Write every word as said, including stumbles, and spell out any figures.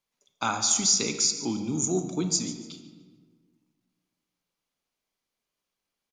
À Sussex au Nouveau-Brunswick.